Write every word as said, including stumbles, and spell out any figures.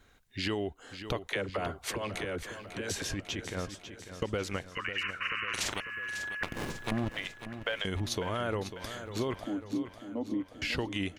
Zsó, Takkerbe, Flanker, Dancy Sweet Chicken, Kabeznek, Rudi, Benő huszonhárom, Zorku, Nobi, Sogi,